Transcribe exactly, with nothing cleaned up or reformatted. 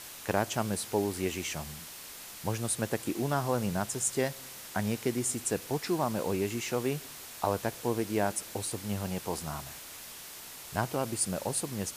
kráčame spolu s Ježišom. Možno sme takí unáhlení na ceste a niekedy síce počúvame o Ježišovi, ale tak povediac osobne ho nepoznáme. Na to, aby sme osobne